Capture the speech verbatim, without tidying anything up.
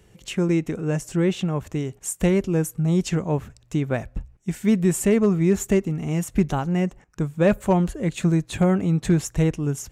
actually the illustration of the stateless nature of the web. If we disable view state in A S P dot net, the web forms actually turn into stateless